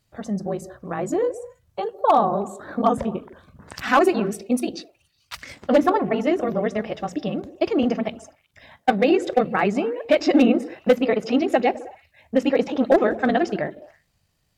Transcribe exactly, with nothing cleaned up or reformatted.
person's voice rises and falls while speaking. How is it used in speech? When someone raises or lowers their pitch while speaking, it can mean different things. A raised or rising pitch means the speaker is changing subjects, the speaker is taking over from another speaker,